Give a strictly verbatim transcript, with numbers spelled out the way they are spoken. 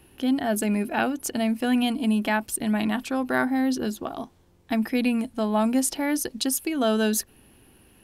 as I move out, and I'm filling in any gaps in my natural brow hairs as well. I'm creating the longest hairs just below those